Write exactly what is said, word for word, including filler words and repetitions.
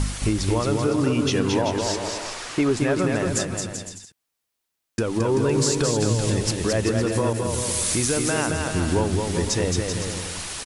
He's one of the Legion lost. He was never meant. He's a rolling stone and it's bred in the bone. He's a man who won't fit in.